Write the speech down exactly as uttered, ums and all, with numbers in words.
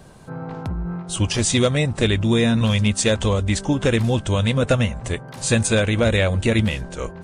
Successivamente le due hanno iniziato a discutere molto animatamente, senza arrivare a un chiarimento.